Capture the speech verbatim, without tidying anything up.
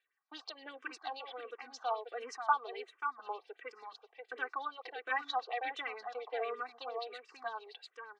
Wisdom nobody anywhere but himself and his family is the most of pity. And I go and look at the branches every day and think where all my things used to stand.